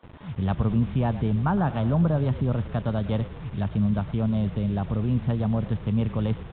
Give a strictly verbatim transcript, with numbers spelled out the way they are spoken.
En la provincia de Málaga, el hombre había sido rescatado ayer en las inundaciones en la provincia y ha muerto este miércoles